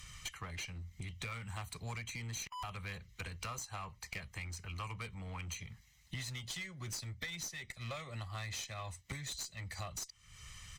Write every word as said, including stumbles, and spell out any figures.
Correction, you don't have to auto-tune the shit out of it, but it does help to get things a little bit more in tune. Use an E Q with some basic low and high shelf boosts and cuts.